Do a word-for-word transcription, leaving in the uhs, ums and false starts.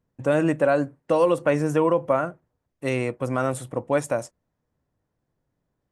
Entonces, literal, todos los países de Europa, eh, pues mandan sus propuestas.